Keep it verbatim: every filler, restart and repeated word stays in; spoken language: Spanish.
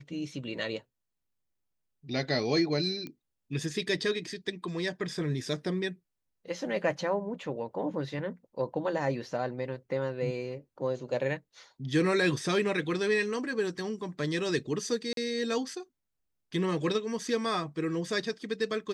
multidisciplinaria. La cagó igual. No sé si cachado que existen comunidades personalizadas también. Eso no he cachado mucho, weón. ¿Cómo funcionan? ¿O cómo las has usado al menos en temas de, como de tu carrera? Yo no la he usado y no recuerdo bien el nombre, pero tengo un compañero de curso que la usa, que no me acuerdo cómo se llamaba, pero no usa ChatGPT para el